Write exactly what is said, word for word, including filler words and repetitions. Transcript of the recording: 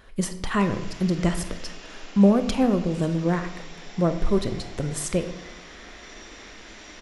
is a tyrant and a despot, more terrible than the rack, more potent than the stake.